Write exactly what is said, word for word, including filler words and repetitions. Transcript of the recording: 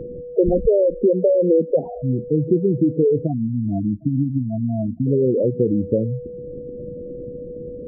como todo tiempo de lucha. ¿Por qué consiste esa misma? ¿Qué es lo que van a autorizar?